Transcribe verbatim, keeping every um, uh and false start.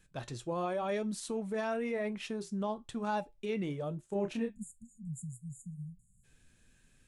That is why I am so very anxious not to have any unfortunate experiences this year.